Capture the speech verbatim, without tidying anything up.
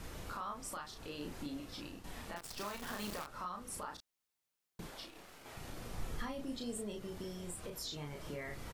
com slash ABG. That's joinhoney.com slash ABG. Hi A B Gs and A B Bs, it's Janet here.